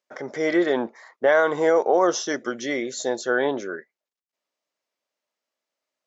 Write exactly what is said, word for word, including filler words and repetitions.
competed in downhill or Super G since her injury.